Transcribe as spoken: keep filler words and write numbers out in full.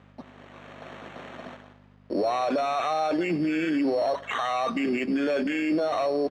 وعلى آله وأصحابه الذين أوصوا